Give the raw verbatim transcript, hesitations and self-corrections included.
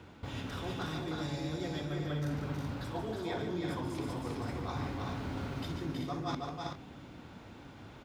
เขาตายไปแล้วยังไงมันมันมันเขาพวกเนี้ยไม่มีความสุขของกฎหมายบ้างคิดถึงกี่บ้างบ้างบ้าง